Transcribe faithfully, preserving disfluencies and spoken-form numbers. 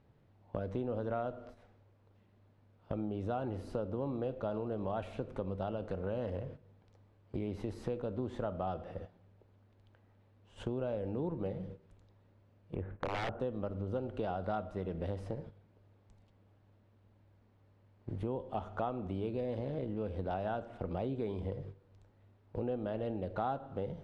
ख़वातीन व हज़रात, हम मीज़ान हिस्सा दोम में कानून माशरत का मुताला कर रहे हैं। ये इस हिस्से का दूसरा बाब है। सूरह नूर में इख्तिलात मर्द-ज़न के आदाब ज़ेर बहस हैं। जो अहकाम दिए गए हैं, जो हिदायत फरमाई गई हैं, उन्हें मैंने निकात में